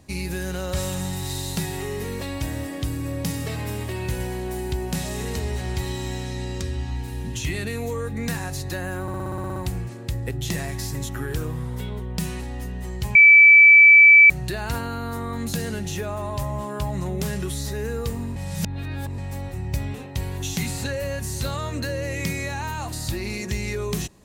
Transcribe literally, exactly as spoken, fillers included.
Even us. Jenny worked nights down at Jackson's Grill. Dimes in a jar on the windowsill. She said someday I'll see the ocean.